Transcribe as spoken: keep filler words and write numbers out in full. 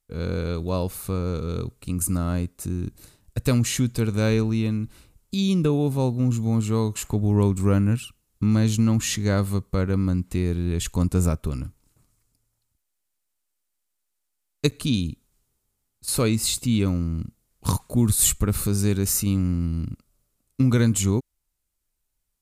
uh, o Alpha, uh, o King's Knight, uh, até um shooter da Alien, e ainda houve alguns bons jogos como o Roadrunner, mas não chegava para manter as contas à tona. Aqui só existiam recursos para fazer assim um, um grande jogo.